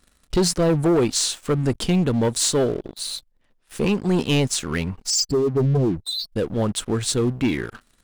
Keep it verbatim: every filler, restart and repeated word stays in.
'Tis thy voice from the kingdom of souls, faintly answering still the notes that once were so dear.